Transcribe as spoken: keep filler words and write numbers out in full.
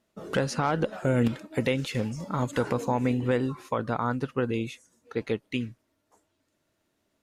Prasad earned attention after performing well for the Andhra Pradesh cricket team.